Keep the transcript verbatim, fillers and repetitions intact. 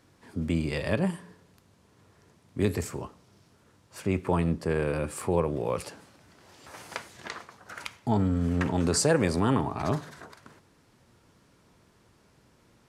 Beer. Beautiful. three point four volt. On, on the service manual,